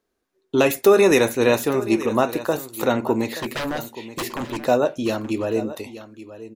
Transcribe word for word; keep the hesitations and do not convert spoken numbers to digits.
La historia de las relaciones diplomáticas franco-mexicanas es complicada y ambivalente.